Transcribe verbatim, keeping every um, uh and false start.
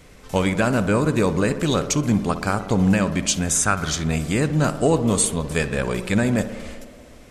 Ovih dana Beograd je oblepila čudnim plakatom neobične sadržine jedna, odnosno dve devojke. Naime,